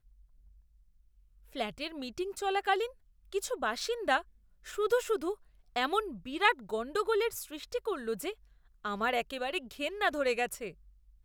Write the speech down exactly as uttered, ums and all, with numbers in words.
ফ্ল্যাটের মিটিং চলাকালীন কিছু বাসিন্দা শুধু শুধু এমন বিরাট গণ্ডগোলের সৃষ্টি করল যে আমার একেবারে ঘেন্না ধরে গেছে!